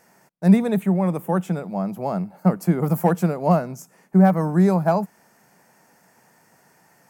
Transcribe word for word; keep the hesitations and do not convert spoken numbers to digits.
And even if you're one of the fortunate ones, one or two of the fortunate ones who have a real health